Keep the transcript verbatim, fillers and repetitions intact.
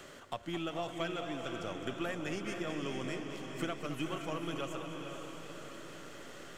Appeal लगाओ, final appeal तक जाओ। रिप्लाई नहीं भी किया उन लोगों ने, फिर आप कंज्यूमर फोरम में जा सकते हो।